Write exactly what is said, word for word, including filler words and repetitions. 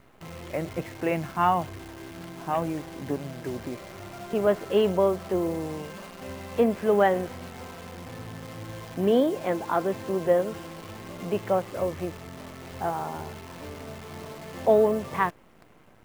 and explain how how you didn't do this. He was able to influence me and other students because of his uh, own passion.